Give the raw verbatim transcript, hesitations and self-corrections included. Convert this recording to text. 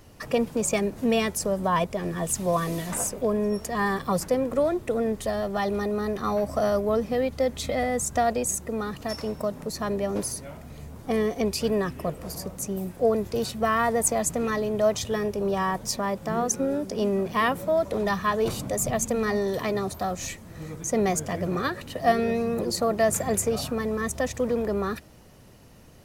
Kenntnis ja mehr zu erweitern als woanders. Und äh, aus dem Grund und äh, weil mein Mann auch äh, World Heritage äh, Studies gemacht hat in Cottbus, haben wir uns äh, entschieden, nach Cottbus zu ziehen. Und ich war das erste Mal in Deutschland im Jahr zweitausend in Erfurt und da habe ich das erste Mal ein Austauschsemester gemacht, ähm, so dass als ich mein Masterstudium gemacht habe,